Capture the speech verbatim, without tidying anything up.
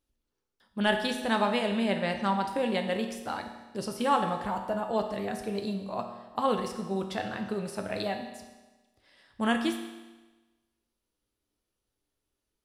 Monarkisterna var väl medvetna om att följande riksdag, då Socialdemokraterna återigen skulle ingå, aldrig skulle godkänna en kung som regent. Monarkist